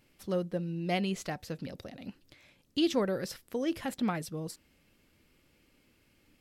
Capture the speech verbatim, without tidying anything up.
flowed the many steps of meal planning. Each order is fully customizable.